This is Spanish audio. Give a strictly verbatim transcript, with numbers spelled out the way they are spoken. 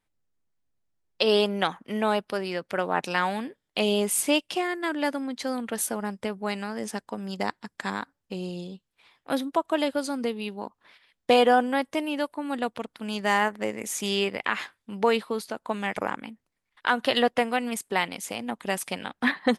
Eh, no, no he podido probarla aún. Eh, sé que han hablado mucho de un restaurante bueno de esa comida acá. Eh, es un poco lejos donde vivo, pero no he tenido como la oportunidad de decir, ah, voy justo a comer ramen. Aunque lo tengo en mis planes, ¿eh? No creas que no.